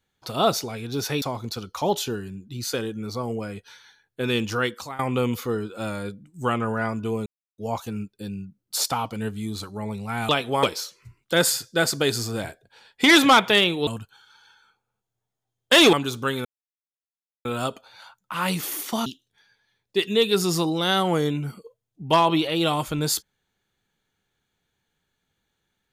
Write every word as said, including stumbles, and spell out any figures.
to us. Like, it just hates talking to the culture, and he said it in his own way. And then Drake clowned him for uh, running around doing walking and stop interviews at Rolling Loud. Like, one voice. That's that's the basis of that. Here's my thing. Anyway, I'm just bringing it up. I fuck that niggas is allowing Bobby Adolf in this